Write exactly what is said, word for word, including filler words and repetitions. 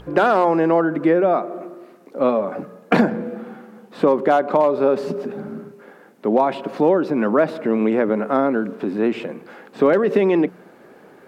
down in order to get up. Uh, so if God calls us to, to wash the floors in the restroom, we have an honored position. So everything in the